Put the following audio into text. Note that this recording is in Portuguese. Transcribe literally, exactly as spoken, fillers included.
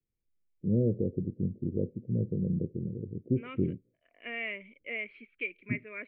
Não é torta de quem quiser, fica mais ou menos daquele negócio. Nossa, é, é cheesecake, mas eu acho